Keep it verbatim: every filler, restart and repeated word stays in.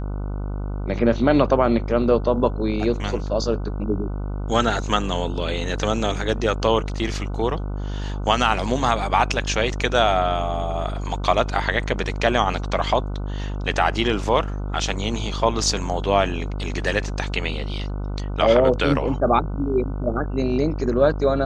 لكن اتمنى طبعا ان الكلام ده يطبق ويدخل اتمنى. في اثر التكنولوجيا. وانا اتمنى والله، يعني اتمنى الحاجات دي هتطور كتير في الكوره. وانا على العموم هبقى ابعت لك شويه كده مقالات او حاجات كانت بتتكلم عن اقتراحات لتعديل الفار عشان ينهي خالص الموضوع الجدالات التحكيميه دي، يعني لو حابب خلاص، انت انت تقراها. ابعت لي انت ابعت لي اللينك دلوقتي وانا